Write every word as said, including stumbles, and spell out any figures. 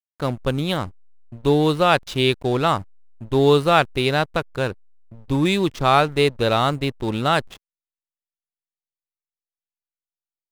कंपनियां दो ज्हार छे कोला दो ज्हार तेरां तक्कर दूई उछाल दे दुरान दी तुलना च